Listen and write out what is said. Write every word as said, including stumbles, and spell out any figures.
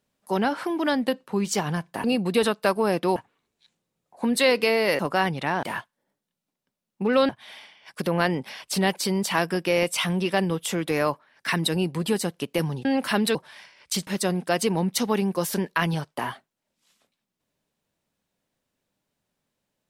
거나 흥분한 듯 보이지 않았다. 이 무뎌졌다고 해도 홈즈에게 더가 아니라 물론 그동안 지나친 자극에 장기간 노출되어 감정이 무뎌졌기 때문이 감정 집회전까지 멈춰버린 것은 아니었다.